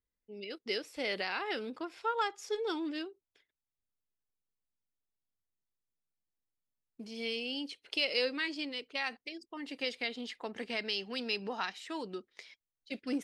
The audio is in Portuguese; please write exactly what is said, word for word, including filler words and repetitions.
Meu Deus, será? Eu nunca ouvi falar disso não, viu? Gente, porque eu imaginei, porque ah, tem os pão de queijo que a gente compra que é meio ruim, meio borrachudo, tipo